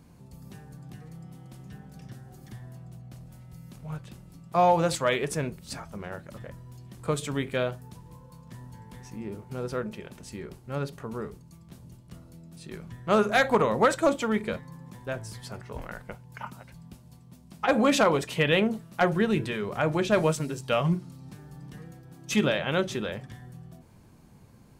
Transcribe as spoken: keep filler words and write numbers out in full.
What? Oh, that's right. It's in South America. Okay. Costa Rica. That's you. No, that's Argentina. That's you. No, that's Peru. That's you. No, that's Ecuador. Where's Costa Rica? That's Central America. God. I wish I was kidding. I really do. I wish I wasn't this dumb. Chile. I know Chile.